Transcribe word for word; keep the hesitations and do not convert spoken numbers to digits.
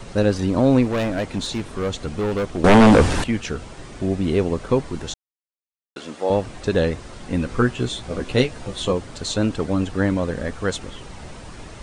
That is the only way I can see for us to build up a woman of the future who will be able to cope with the challenges involved today in the purchase of a cake of soap to send to one's grandmother at Christmas.